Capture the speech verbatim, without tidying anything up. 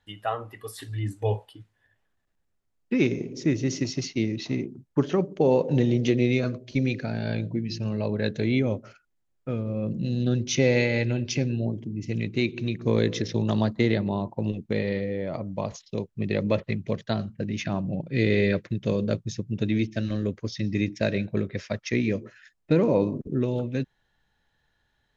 di tanti possibili sbocchi. Sì, sì, sì, sì, sì, sì, sì. Purtroppo nell'ingegneria chimica in cui mi sono laureato io, eh, non c'è non c'è molto disegno tecnico e c'è solo una materia, ma comunque a basso, come dire, a bassa importanza, diciamo, e appunto da questo punto di vista non lo posso indirizzare in quello che faccio io, però lo vedo